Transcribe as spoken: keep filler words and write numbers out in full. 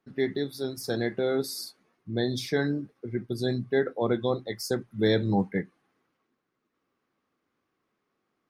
Representatives and senators mentioned represented Oregon except where noted.